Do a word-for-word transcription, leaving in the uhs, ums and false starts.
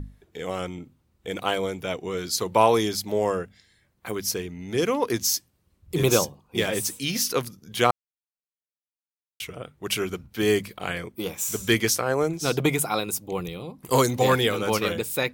on an island that was so Bali is more, I would say, middle. It's, it's middle. Yeah, yes. It's east of Java, which are the big island. Yes, the biggest islands. No, the biggest island is Borneo. Oh, in Borneo, yeah, in that's Borneo. right. The sec-